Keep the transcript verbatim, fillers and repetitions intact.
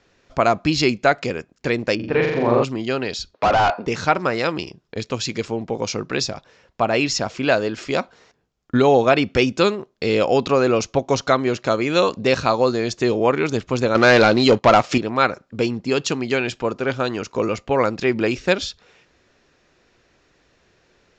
Para P J Tucker, treinta y tres coma dos millones. Para dejar Miami, esto sí que fue un poco sorpresa, para irse a Filadelfia. Luego Gary Payton, eh, otro de los pocos cambios que ha habido, deja a Golden State Warriors después de ganar el anillo para firmar veintiocho millones por tres años con los Portland Trail Blazers.